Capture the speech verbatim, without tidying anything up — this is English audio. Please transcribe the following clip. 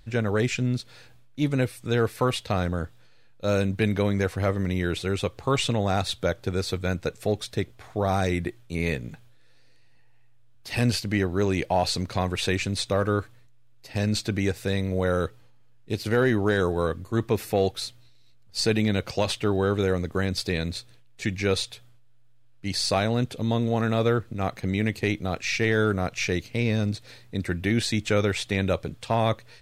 generations, even if they're a first-timer uh, and been going there for however many years, there's a personal aspect to this event that folks take pride in. Tends to be a really awesome conversation starter. Tends to be a thing where it's very rare where a group of folks sitting in a cluster wherever they're on the grandstands to just be silent among one another, not communicate, not share, not shake hands, introduce each other, stand up and talk,